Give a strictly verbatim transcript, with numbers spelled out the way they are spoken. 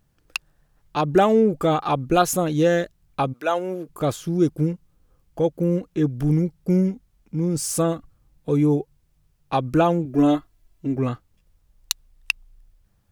Ablan ka ablasan yɛ ablan ka su ekun kɔkun ebunu kun nu san oyo ablan nglan nglan.